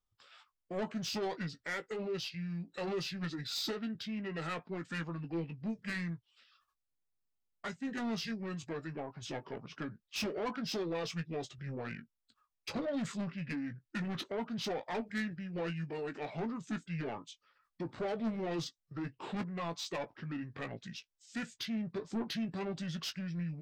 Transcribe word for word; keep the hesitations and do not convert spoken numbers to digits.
Arkansas is at L S U. L S U is a seventeen and a half point favorite in the Golden Boot game. I think L S U wins, but I think Arkansas covers. Okay. So Arkansas last week lost to B Y U. Totally fluky game in which Arkansas outgained B Y U by like one hundred fifty yards. The problem was they could not stop committing penalties. fifteen, fourteen penalties, excuse me,